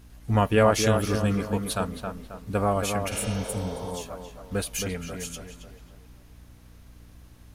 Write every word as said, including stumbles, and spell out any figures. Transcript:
Umawiała się z różnymi chłopcami, dawała się czasem umówić, bez przyjemności.